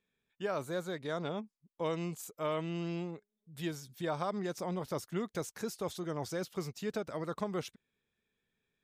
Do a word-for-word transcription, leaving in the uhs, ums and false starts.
Ja, sehr, sehr gerne. Und ähm, wir, wir haben jetzt auch noch das Glück, dass Christoph sogar noch selbst präsentiert hat, aber da kommen wir später